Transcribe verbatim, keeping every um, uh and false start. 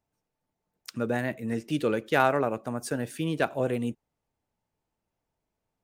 Va bene? Nel titolo è chiaro, la rottamazione è finita, ora ini